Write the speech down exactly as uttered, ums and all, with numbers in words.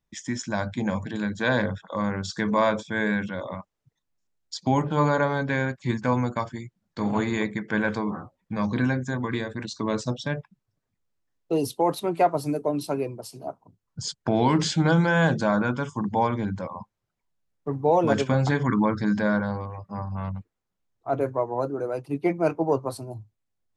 बीस तीस लाख की नौकरी लग जाए और उसके बाद फिर स्पोर्ट्स वगैरह में दे खेलता हूँ मैं काफी। तो वही है कि पहले तो नौकरी लग जाए बढ़िया, फिर उसके बाद सब सेट। तो स्पोर्ट्स में क्या पसंद है, कौन सा गेम पसंद है आपको? स्पोर्ट्स में मैं ज्यादातर फुटबॉल खेलता हूँ। फुटबॉल? अरे बचपन से वाह। फुटबॉल खेलते आ रहा हूँ, हाँ हाँ। अरे वाह, बहुत बड़े भाई। क्रिकेट मेरे को बहुत पसंद है।